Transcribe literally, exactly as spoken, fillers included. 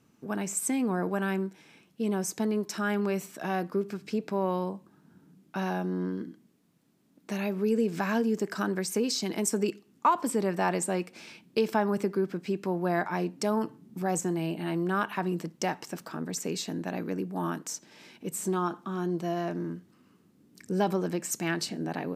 when I sing or when I'm, you know, spending time with a group of people, um, that I really value the conversation. And so the opposite of that is like, if I'm with a group of people where I don't resonate and I'm not having the depth of conversation that I really want, it's not on the um, level of expansion that I